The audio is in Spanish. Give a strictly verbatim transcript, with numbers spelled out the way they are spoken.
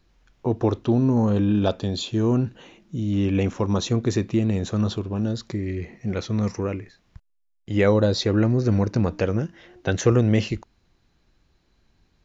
oportuno el, la atención y la información que se tiene en zonas urbanas que en las zonas rurales. Y ahora, si hablamos de muerte materna, tan solo en México